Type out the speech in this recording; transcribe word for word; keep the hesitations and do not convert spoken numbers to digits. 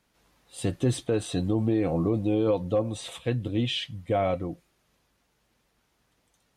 Cette espèce est nommée en l'honneur d'Hans Friedrich Gadow.